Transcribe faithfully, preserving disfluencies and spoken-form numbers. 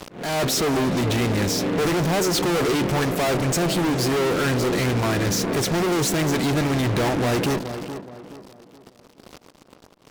Absolutely genius. With a composite score of eight point five, Kentucky Route Zero earns an A minus. It's one of those things that even when you don't like it,